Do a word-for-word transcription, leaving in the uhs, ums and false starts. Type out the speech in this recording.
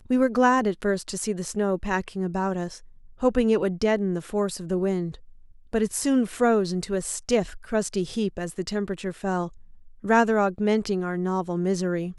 We were glad at first to see the snow packing about us, hoping it would deaden the force of the wind, but it soon froze into a stiff, crusty heap as the temperature fell, rather augmenting our novel misery.